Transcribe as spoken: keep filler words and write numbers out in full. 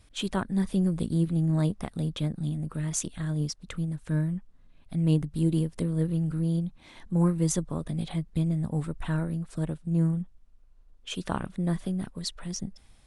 She thought nothing of the evening light that lay gently in the grassy alleys between the fern, and made the beauty of their living green more visible than it had been in the overpowering flood of noon. She thought of nothing that was present,